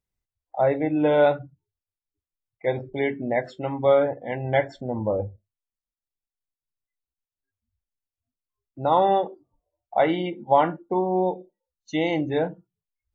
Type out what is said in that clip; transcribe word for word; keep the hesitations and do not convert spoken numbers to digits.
I will uh, calculate next number and next number. Now I want to change